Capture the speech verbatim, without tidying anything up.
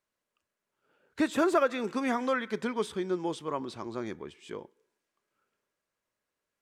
그래서 천사가 지금 금의 향로를 이렇게 들고 서 있는 모습을 한번 상상해 보십시오.